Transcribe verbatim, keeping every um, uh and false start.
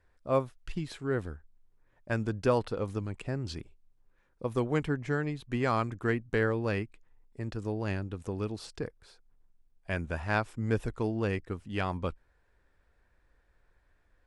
of Peace River and the delta of the Mackenzie, of the winter journeys beyond Great Bear Lake into the land of the Little Sticks, and the half-mythical lake of Yamba.